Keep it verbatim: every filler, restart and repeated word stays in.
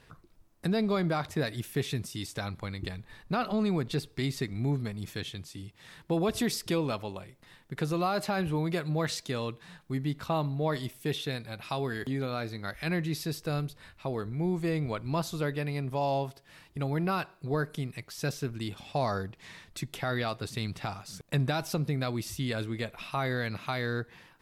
And then going back to that efficiency standpoint again, not only with just basic movement efficiency, but what's your skill level like? Because a lot of times when we get more skilled, we become more efficient at how we're utilizing our energy systems, how we're moving, what muscles are getting involved. You know, we're not working excessively hard to carry out the same tasks. And that's something that we see as we get higher and higher